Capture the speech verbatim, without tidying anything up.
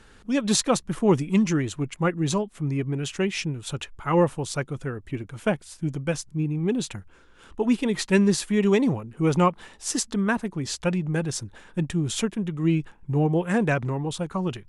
We have discussed before the injuries which might result from the administration of such powerful psychotherapeutic effects through the best-meaning minister, but we can extend this fear to anyone who has not systematically studied medicine and to a certain degree normal and abnormal psychology.